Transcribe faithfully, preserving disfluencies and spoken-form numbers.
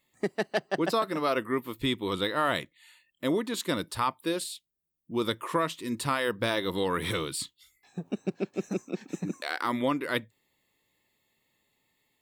We're talking about a group of people who's like, all right, and we're just going to top this with a crushed entire bag of Oreos. I'm wondering, I,